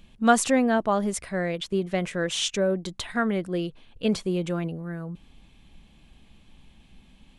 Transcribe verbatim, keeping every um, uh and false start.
Mustering up all his courage, the adventurer strode determinedly into the adjoining room.